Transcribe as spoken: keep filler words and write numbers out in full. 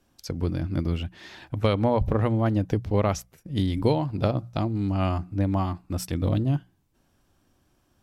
це буде не дуже. В мовах програмування типу Rust і Go, да, там а, нема наслідування.